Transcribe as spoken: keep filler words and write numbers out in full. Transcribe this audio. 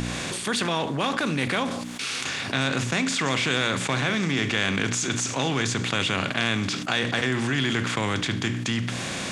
First of all, welcome, Nico. Uh, thanks, Rosh, uh, for having me again. It's it's always a pleasure, and I, I really look forward to dig deep